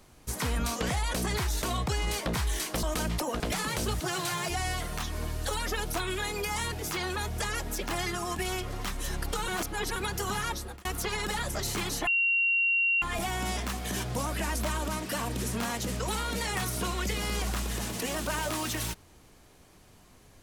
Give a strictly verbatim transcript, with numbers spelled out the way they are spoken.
Бог раздал вам карты, значит он и рассудит. Ты получишь